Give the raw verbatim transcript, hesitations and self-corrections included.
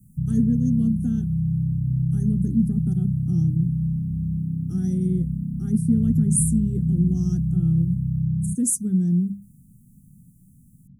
I really love that. I love that you brought that up. Um, I I feel like I see a lot of cis women